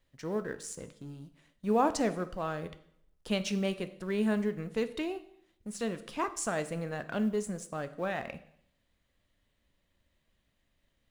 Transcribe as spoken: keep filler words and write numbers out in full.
Jorders, said he. You ought to have replied, can't you make it three hundred and fifty? Instead of capsizing in that unbusinesslike way.